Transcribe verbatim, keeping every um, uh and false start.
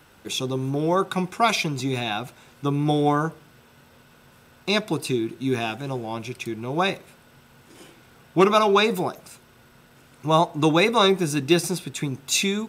So the more compressions you have, the more amplitude you have in a longitudinal wave. What about a wavelength? Well, the wavelength is the distance between two